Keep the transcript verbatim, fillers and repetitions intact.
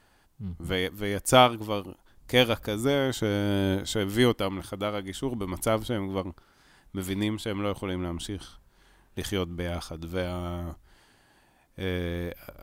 ו- ויצר כבר קרע כזה ש- שהביא אותם לחדר הגישור במצב שהם כבר מבינים שהם לא יכולים להמשיך לחיות ביחד. וה...